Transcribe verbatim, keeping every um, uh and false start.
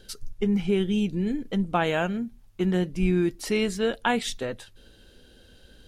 in Herrieden in Bayern in der Diözese Eichstätt.